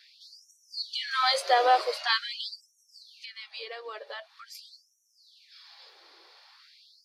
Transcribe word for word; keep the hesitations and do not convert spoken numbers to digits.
que no estaba ajustado y que debiera guardar por sí.